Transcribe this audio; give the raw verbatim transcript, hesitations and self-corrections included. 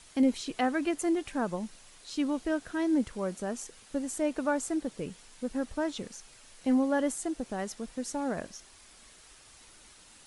and if she ever gets into trouble, she will feel kindly towards us for the sake of our sympathy with her pleasures, and will let us sympathize with her sorrows.